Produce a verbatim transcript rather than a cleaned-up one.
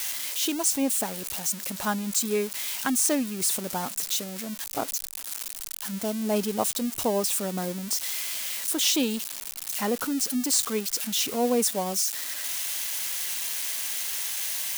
She must be a very pleasant companion to you, and so useful about the children, but—" And then Lady Lufton paused for a moment, for she, eloquent and discreet as she always was,